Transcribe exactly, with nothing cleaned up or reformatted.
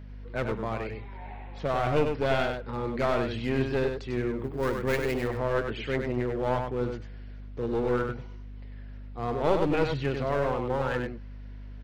everybody. So I hope that um, God has used it to work greatly in your heart, to strengthen your walk with the Lord. Um, all the messages are online.